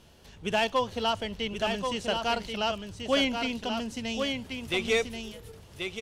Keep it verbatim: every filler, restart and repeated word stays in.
विधायकों के खिलाफ एंटी इनकम्बेंसी, सरकार के खिलाफ कोई एंटी इनकम्बेंसी नहीं है। देखिए देखिए